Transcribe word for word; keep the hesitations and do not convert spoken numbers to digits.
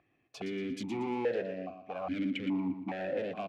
to, to do it and, you know, having to uh, edit